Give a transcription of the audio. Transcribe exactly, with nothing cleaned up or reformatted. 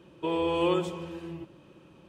Dios.